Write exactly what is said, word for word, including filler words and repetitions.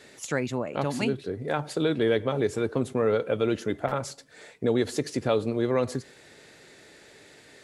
straight away, don't we? Absolutely, yeah, absolutely. Like Malia said, it comes from our evolutionary past. You know, we have sixty thousand, we have around sixty